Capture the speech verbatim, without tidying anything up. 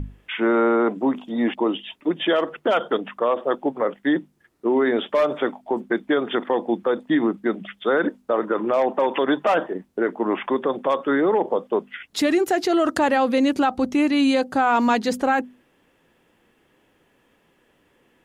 și buchii și Constituția ar putea, pentru că asta cum ar fi o instanță cu competențe facultative pentru țări, dar de înaltă autoritate, recunoscută în toată Europa, totuși. Cerința celor care au venit la putere e ca magistrat